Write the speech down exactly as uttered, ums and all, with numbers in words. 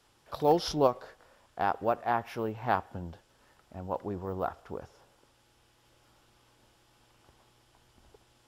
close look at what actually happened and what we were left with.